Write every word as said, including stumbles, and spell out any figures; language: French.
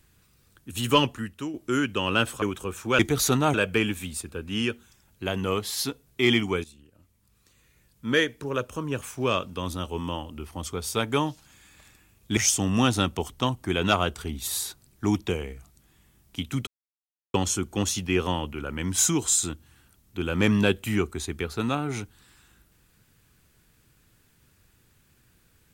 vivant plutôt, eux, dans l'infra autrefois, les personnages la belle vie, c'est-à-dire la noce et les loisirs. Mais pour la première fois dans un roman de Françoise Sagan, les personnages sont moins importants que la narratrice, l'auteur, qui tout en se considérant de la même source, de la même nature que ses personnages,